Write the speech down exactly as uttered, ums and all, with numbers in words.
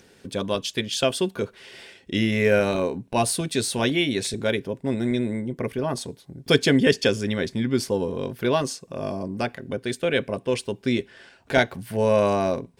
У тебя двадцать четыре часа в сутках, и по сути своей, если говорить, вот, ну, не, не про фриланс, вот, то, чем я сейчас занимаюсь, не люблю слово фриланс, да, как бы это история про то, что ты как в